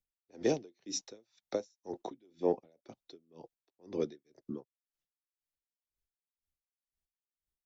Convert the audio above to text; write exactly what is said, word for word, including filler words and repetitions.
La mère de Christophe passe en coup de vent à l'appartement prendre des vêtements.